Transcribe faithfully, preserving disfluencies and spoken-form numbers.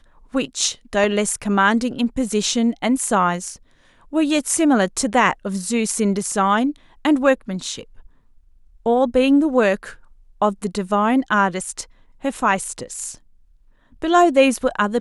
which, though less commanding in position and size, were yet similar to that of Zeus in design and workmanship, all being the work of the divine artist Hephaestus. Below these were other